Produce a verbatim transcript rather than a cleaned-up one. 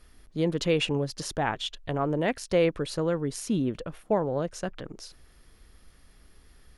The invitation was dispatched, and on the next day Priscilla received a formal acceptance.